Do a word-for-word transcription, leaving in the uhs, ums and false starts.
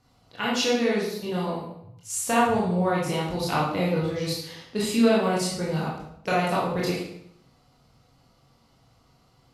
I'm sure there's, you know, several more examples out there. Those are just the few I wanted to bring up that I thought were particular.